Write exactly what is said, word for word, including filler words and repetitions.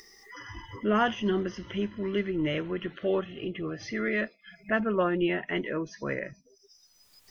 Large numbers of people living there were deported into Assyria, Babylonia, and elsewhere.